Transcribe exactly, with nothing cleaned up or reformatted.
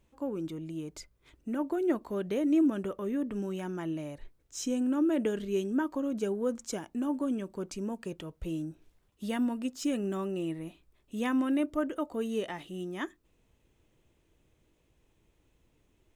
kowinjo liet. Nogonyo kode ni mondo oyud muya maler. Chieng' nomedo rieny ma koro jawuoth cha nogonyo koti moketo piny. Yamo gi chieng' nong'ire. Yamo ne pod ok oyie ahinya.